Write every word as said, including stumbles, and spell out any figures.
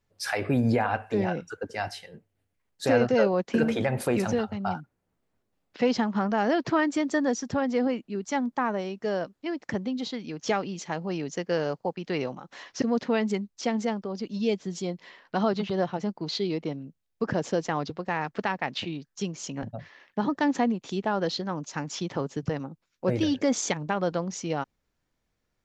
才会压低它的这个价钱。所以它的这个体量非常庞大。非常庞大，那突然间真的是突然间会有这样大的一个，因为肯定就是有交易才会有这个货币对流嘛，所以我突然间降这样多，就一夜之间，然后我就觉得好像股市有点不可测，这样我就不敢不大敢去进行了。然后刚才你提到的是那种长期投资，对吗？我第一个想到的东西啊，